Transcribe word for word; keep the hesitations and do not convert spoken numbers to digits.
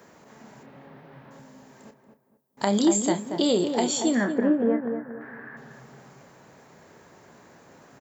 алиса эй афина привет